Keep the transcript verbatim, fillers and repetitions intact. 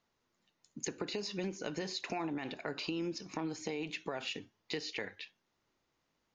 The participants of this tournament are teams from the Sagebrush District.